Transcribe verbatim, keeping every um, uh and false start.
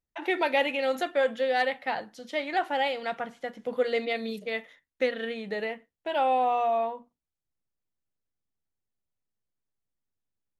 Anche magari che non sapevo giocare a calcio, cioè io la farei una partita tipo con le mie amiche per ridere, però